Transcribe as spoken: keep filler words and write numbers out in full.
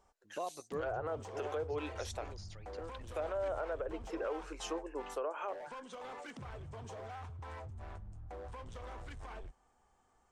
انا تلقائي بقول اشتغل. فانا انا بقالي كتير قوي في الشغل وبصراحه